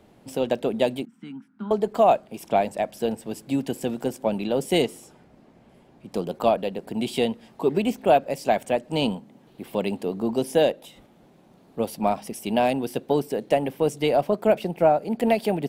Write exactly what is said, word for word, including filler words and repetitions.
Counsel Datuk Jagjit Singh told the court his client's absence was due to cervical spondylosis. He told the court that the condition could be described as life-threatening, referring to a Google search. Rosmah, sixty-nine, was supposed to attend the first day of her corruption trial in connection with the